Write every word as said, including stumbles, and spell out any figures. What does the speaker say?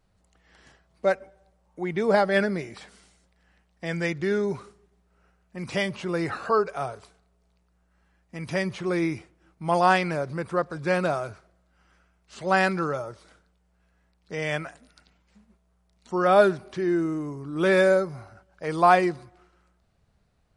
But we do have enemies, and they do intentionally hurt us, intentionally malign us, misrepresent us, slander us. And for us to live a life